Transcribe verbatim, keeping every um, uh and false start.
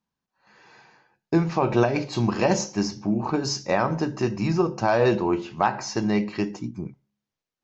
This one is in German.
Im Vergleich zum Rest des Buches erntete dieser Teil durchwachsene Kritiken.